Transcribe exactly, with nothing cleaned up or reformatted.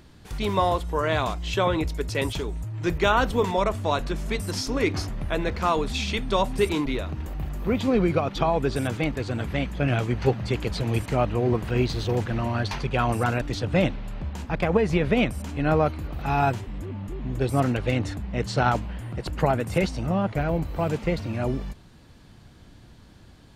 fifty miles per hour, showing its potential. The guards were modified to fit the slicks and the car was shipped off to India. Originally we got told there's an event, there's an event. So, you know, we booked tickets and we'd got all the visas organised to go and run it at this event. Okay, where's the event? You know, like, uh, there's not an event. It's, uh, it's private testing. Oh, okay, well, private testing, you know.